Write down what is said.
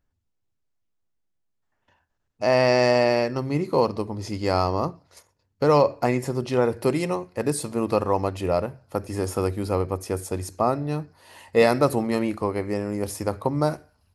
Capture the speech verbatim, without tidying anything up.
Eh, non mi ricordo come si chiama, però ha iniziato a girare a Torino e adesso è venuto a Roma a girare. Infatti, se è stata chiusa per pazienza di Spagna. È andato un mio amico che viene all'università con me.